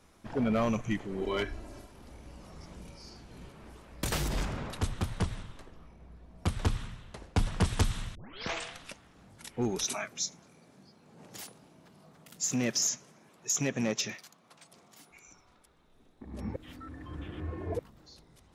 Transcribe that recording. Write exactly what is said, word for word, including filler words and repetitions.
You couldn't have known the people would. Ooh, snipers. Snips. They're snipping at you.